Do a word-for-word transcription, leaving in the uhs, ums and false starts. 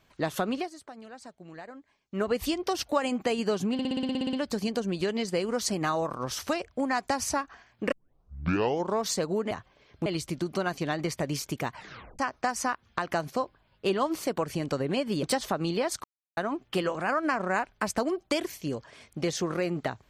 Las familias españolas acumularon novecientos cuarenta y dos mil ochocientos millones de euros en ahorros. Fue una tasa de ahorros según el Instituto Nacional de Estadística. Esta tasa alcanzó el once por ciento de media. Muchas familias contaron que lograron ahorrar hasta un tercio de su renta.